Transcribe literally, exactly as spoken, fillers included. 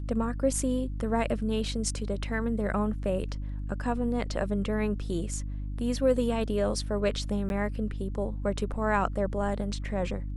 Democracy, the right of nations to determine their own fate, a covenant of enduring peace, these were the ideals for which the American people were to pour out their blood and treasure.